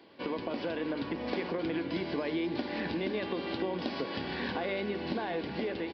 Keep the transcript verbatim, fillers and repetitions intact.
В поджаренном песке, кроме любви твоей, мне нету солнца, а я не знаю, где ты.